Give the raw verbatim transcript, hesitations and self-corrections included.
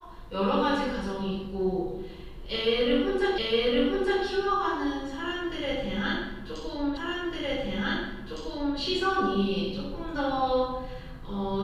여러 가지 가정이 있고 애를 혼자 애를 혼자 키워가는 사람들에 대한 조금 사람들에 대한 조금 시선이 조금 더 어,